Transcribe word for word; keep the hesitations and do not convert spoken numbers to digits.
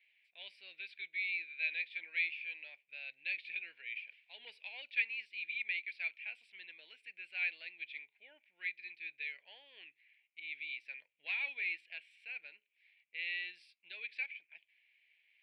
Also, this could be the next generation of the next generation. Almost all Chinese E V makers have Tesla's minimalistic design language incorporated into their own E Vs, and Huawei's S seven is no exception. I